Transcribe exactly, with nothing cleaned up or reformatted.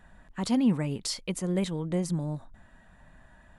At any rate, it's a little dismal.